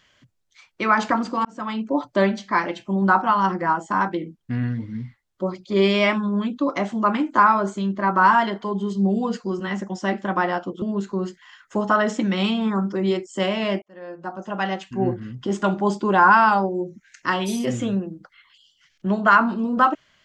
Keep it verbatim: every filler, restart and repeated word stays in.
Eu acho que a musculação é importante, cara. Tipo, não dá pra largar, sabe? Uhum. Porque é muito, é fundamental, assim, trabalha todos os músculos, né? Você consegue trabalhar todos os músculos, fortalecimento e etcétera. Dá pra trabalhar, tipo, Uhum. questão postural. Aí, Sim. assim, não dá, não dá